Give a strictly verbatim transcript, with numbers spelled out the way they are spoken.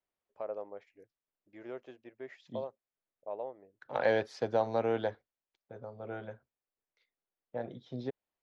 paradan başlıyor. bin dört yüz bin beş yüz falan. Alamam yani. Ha, evet sedanlar öyle. Sedanlar öyle. Yani ikinci